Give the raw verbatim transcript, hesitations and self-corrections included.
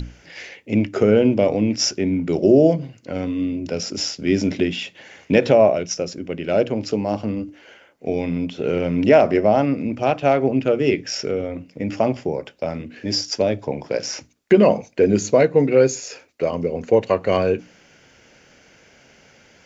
in Köln bei uns im Büro. Ähm, das ist wesentlich netter, als das über die Leitung zu machen. Und ähm, ja, wir waren ein paar Tage unterwegs äh, in Frankfurt beim N I S zwei Kongress. Genau, der N I S zwei Kongress, da haben wir auch einen Vortrag gehalten.